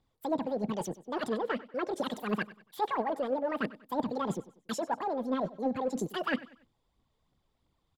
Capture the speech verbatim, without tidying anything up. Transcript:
sai ya tafi zai jefar da su dan a tunaninsa makirci aka kitsa masa sai kawai wani tunani ya zo masa sai ya tafi gida da su ashe kuwa kwai ne na zinare yayin farin ciki tsantsa